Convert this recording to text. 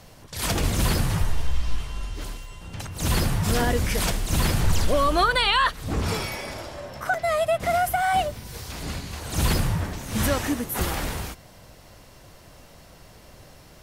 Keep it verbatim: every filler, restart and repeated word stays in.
悪く思うなよ。来ないでください。俗物は